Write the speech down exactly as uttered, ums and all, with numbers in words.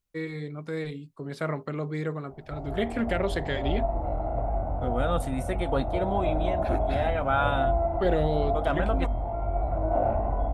eh, no te dé y comienza a romper los vidrios con la pistola, ¿tú crees que el carro se caería? Pues bueno, si dice que cualquier movimiento que haga va... Pero... Porque a menos que...